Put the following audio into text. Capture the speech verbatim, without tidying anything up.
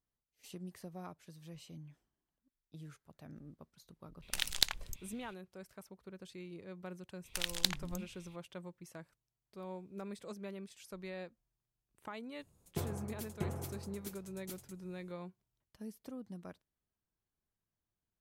się miksowała przez wrzesień i już potem po prostu była gotowa. Zmiany to jest hasło, które też jej bardzo często towarzyszy, zwłaszcza w opisach. To na myśl o zmianie myślisz sobie fajnie, czy zmiany to jest coś niewygodnego, trudnego? To jest trudne bardzo.